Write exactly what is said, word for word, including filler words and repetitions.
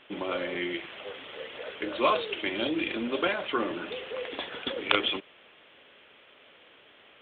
my exhaust fan in the bathroom. We have some